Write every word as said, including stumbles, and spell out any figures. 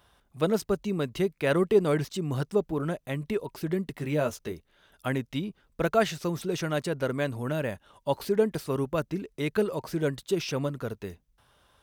वनस्पतीमध्ये कॅरोटेनॉइड्सची महत्त्वपूर्ण अँटीऑक्सिडंट क्रिया असते आणि ती प्रकाशसंश्लेषणाच्या दरम्यान होणाऱ्या ऑक्सिडंट स्वरूपातील एकल ऑक्सिडंटचे शमन करते.